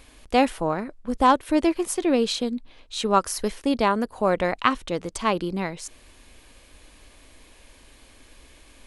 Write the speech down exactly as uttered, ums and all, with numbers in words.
Therefore, without further consideration, she walked swiftly down the corridor after the tidy nurse.